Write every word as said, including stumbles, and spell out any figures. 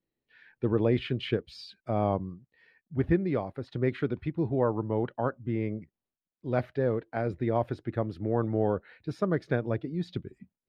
the relationships um, within the office to make sure that people who are remote aren't being left out as the office becomes more and more, to some extent, like it used to be?